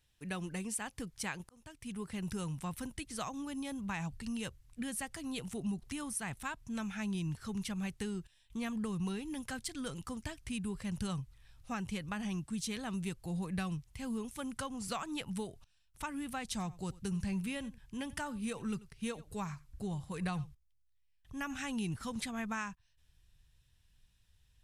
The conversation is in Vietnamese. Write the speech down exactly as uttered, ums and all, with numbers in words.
Hội đồng đánh giá thực trạng công tác thi đua khen thưởng và phân tích rõ nguyên nhân, bài học kinh nghiệm, đưa ra các nhiệm vụ, mục tiêu, giải pháp năm hai nghìn không trăm hai mươi tư nhằm đổi mới, nâng cao chất lượng công tác thi đua khen thưởng, hoàn thiện ban hành quy chế làm việc của hội đồng theo hướng phân công rõ nhiệm vụ, phát huy vai trò của từng thành viên, nâng cao hiệu lực, hiệu quả của hội đồng. Năm hai nghìn không trăm hai mươi ba,